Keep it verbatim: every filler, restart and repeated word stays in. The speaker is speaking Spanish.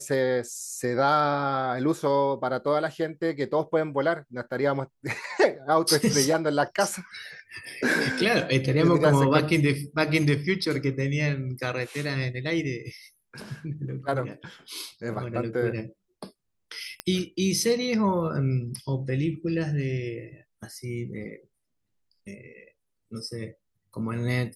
se, se da el uso para toda la gente, que todos pueden volar, no estaríamos autoestrellando en las casas. Claro, estaríamos como back in, the, back in the Future, que tenían carreteras en el aire. Claro, es bastante... ¿Y, y series o, um, o películas de así de, de no sé, como en Net,